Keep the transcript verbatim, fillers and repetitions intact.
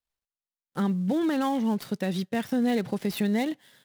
un bon mélange entre ta vie personnelle et professionnelle